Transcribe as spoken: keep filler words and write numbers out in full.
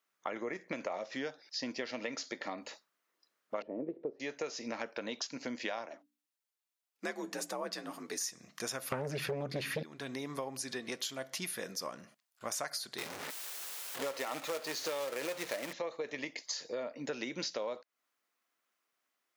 Algorithmen dafür sind ja schon längst bekannt. Wahrscheinlich passiert das innerhalb der nächsten fünf Jahre. Na gut, das dauert ja noch ein bisschen. Deshalb fragen sich vermutlich viele Unternehmen, warum sie denn jetzt schon aktiv werden sollen. Was sagst du denen? Ja, die Antwort ist äh, relativ einfach, weil die liegt äh, in der Lebensdauer.